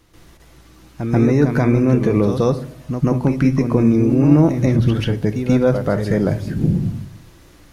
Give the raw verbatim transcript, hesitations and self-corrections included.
A medio camino entre los dos, no compite con ninguno en sus respectivas parcelas.